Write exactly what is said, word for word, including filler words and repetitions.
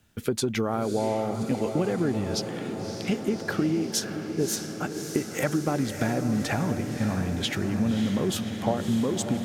if it's a drywall, you know, whatever it is, it, it creates this, uh, it, everybody's bad mentality in our industry, when in the most part, most people